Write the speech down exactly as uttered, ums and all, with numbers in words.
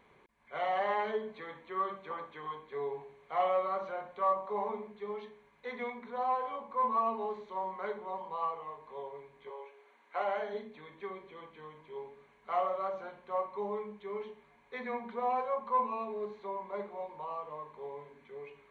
Hey, chu, chu, chu, chu, chu, elveszett a kontyos, ígyunk rájuk a mámoszon, megvan már a kontyos. Hey, chu, chu, chu, chu, chu, elveszett a kontyos, ígyunk rájuk a mámoszon, megvan már a kontyos.